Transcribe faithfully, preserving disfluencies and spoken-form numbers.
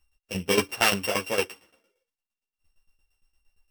And both times I was like,